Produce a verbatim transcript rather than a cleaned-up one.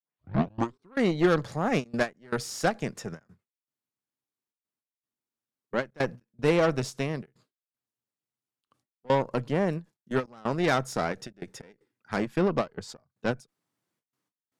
Number three, you're implying that you're second to them, right? That they are the standard. Well, again, you're allowing the outside to dictate how you feel about yourself. That's